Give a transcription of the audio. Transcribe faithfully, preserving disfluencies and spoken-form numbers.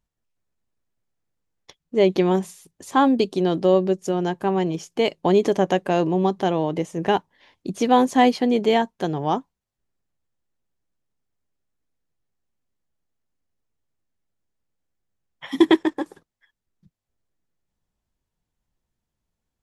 じゃあ行きます。さんびきの動物を仲間にして鬼と戦う桃太郎ですが、一番最初に出会ったのは？